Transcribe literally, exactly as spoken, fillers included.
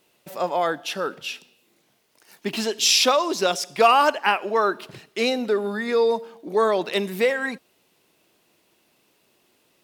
of our church because it shows us God at work in the real world and very